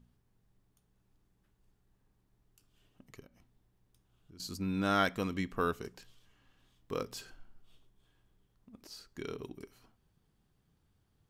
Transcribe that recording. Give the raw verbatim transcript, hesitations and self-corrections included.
Okay. This is not going to be perfect, but let's go with